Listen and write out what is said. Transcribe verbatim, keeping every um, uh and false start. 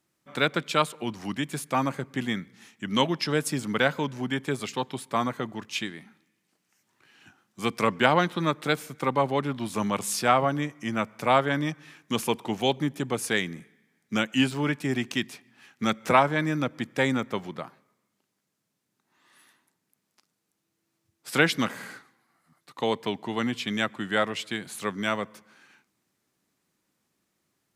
Трета част от водите станаха пилин. И много човеци измряха от водите, защото станаха горчиви. Затръбяването на третата тръба води до замърсяване и натравяне на сладководните басейни, на изворите и реките, натравяне на питейната вода. Срещнах такова тълкуване, че някои вярващи сравняват